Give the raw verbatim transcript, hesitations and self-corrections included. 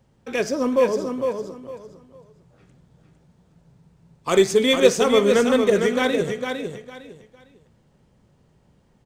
कैसे संभव हो संभव और इसलिए वे सब अभिनंदन के अधिकारी हैं।